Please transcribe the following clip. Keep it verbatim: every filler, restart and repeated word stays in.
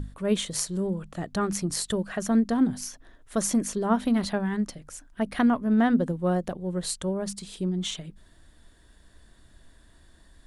Gracious Lord, that dancing stork has undone us, for since laughing at her antics, I cannot remember the word that will restore us to human shape.